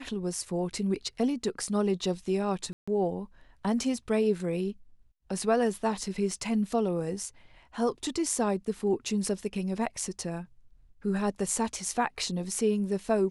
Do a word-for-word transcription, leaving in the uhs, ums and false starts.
battle was fought in which Eliduc's knowledge of the art of war, and his bravery, as well as that of his ten followers, helped to decide the fortunes of the King of Exeter, who had the satisfaction of seeing the foe